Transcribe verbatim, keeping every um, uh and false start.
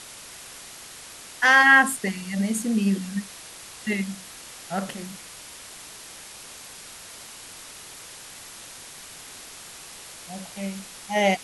Ah, sei, é nesse nível, né? Sei. Ok. Ok. É,